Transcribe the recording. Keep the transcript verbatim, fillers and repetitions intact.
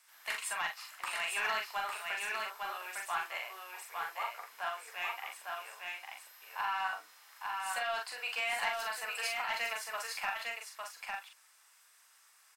Thank you so much. Anyway, you were like one of the first, you were like one of the first responded. Who responded. That was very nice. That was very nice of you. Um, um, so to begin, so I just want to say this project is supposed to capture. It's supposed to capture.